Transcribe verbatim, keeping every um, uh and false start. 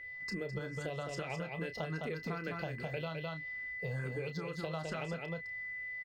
በሰላሳ ዓመት ነፃነት ኤርትራ ነካይዱ ዕላን ብዕድሮ ሰላሳ ዓመት